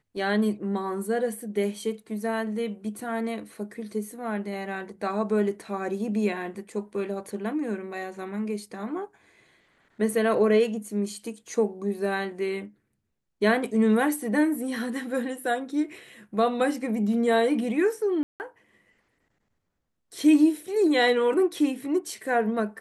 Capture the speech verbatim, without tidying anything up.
Yani manzarası dehşet güzeldi. Bir tane fakültesi vardı herhalde. Daha böyle tarihi bir yerde. Çok böyle hatırlamıyorum. Bayağı zaman geçti ama. Mesela oraya gitmiştik. Çok güzeldi. Yani üniversiteden ziyade böyle sanki bambaşka bir dünyaya giriyorsun. Keyifli yani oradan keyfini çıkarmak.